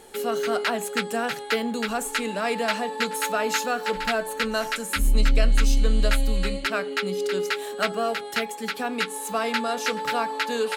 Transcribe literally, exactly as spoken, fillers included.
Facher als gedacht, denn du hast hier leider halt nur zwei schwache Parts gemacht. Es ist nicht ganz so schlimm, dass du den Takt nicht triffst, aber auch textlich kam jetzt zweimal schon praktisch